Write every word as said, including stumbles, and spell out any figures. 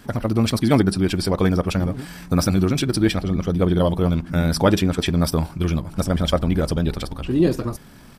Tak naprawdę Dolnośląski Związek decyduje, czy wysyła kolejne zaproszenia do, do następnych drużyn, czy decyduje się na to, że na przykład liga będzie grała w okrojonym składzie, czyli na przykład siedemnastodrużynowo. Nastawiam się na czwartą ligę, a co będzie, to czas pokaże. Czyli nie jest tak na...